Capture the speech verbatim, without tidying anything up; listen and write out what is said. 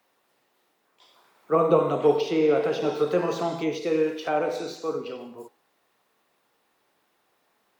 ロンドンの牧師、私がとても尊敬しているチャールズ・スポルジョン牧師。